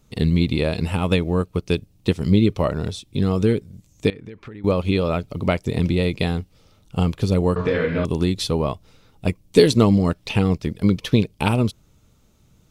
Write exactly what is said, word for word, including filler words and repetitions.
and media and how they work with the different media partners, you know, they're they're, they're pretty well heeled. I'll go back to the N B A again um, because I work there and know the league so well. Like, there's no more talented. I mean, between Adams